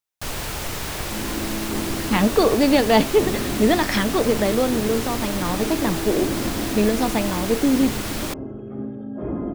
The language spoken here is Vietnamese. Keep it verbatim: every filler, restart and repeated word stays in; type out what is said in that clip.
Kháng cự cái việc đấy. Mình rất là kháng cự việc đấy luôn. Mình luôn so sánh nó với cách làm cũ, mình luôn so sánh nó với tư duy